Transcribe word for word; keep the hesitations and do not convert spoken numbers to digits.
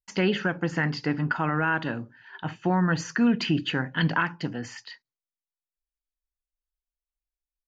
state representative in Colorado, a former school teacher and activist.